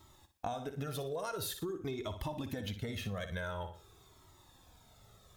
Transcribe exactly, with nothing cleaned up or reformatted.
Uh, th- there's a lot of scrutiny of public education right now